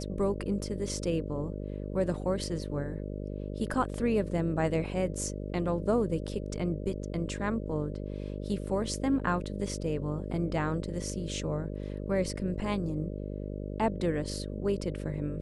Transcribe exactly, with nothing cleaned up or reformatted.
broke into the stable where the horses were. He caught three of them by their heads, and although they kicked and bit and trampled, he forced them out of the stable and down to the seashore, where his companion, Abderus, waited for him.